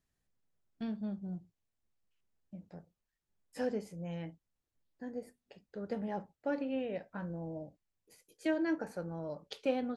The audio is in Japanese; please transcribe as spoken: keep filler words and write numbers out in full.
うんうんうん。やっぱ、そうですね。なんですけど、でもやっぱり、あの、一応なんかその規定の